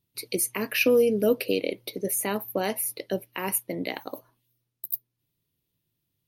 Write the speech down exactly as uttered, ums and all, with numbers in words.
It is actually located to the southwest of Aspendell.